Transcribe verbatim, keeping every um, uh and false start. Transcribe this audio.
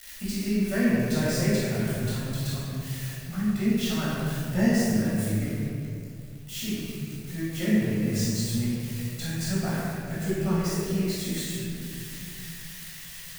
It is in vain that I say to her from time to time, "My dear child, there's the man for you." She, who generally listens to me, turns her back and replies that he is too stupid.